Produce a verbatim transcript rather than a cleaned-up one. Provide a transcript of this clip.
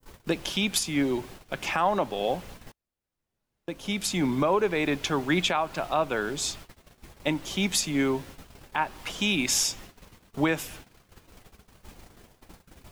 that keeps you accountable, that keeps you motivated to reach out to others, and keeps you at peace with